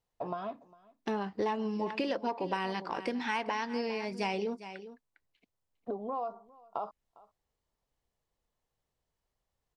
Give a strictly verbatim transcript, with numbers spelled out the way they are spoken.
À, làm một cái lớp học của bạn là có thêm hai ba người dạy luôn. Đúng rồi. Ờ,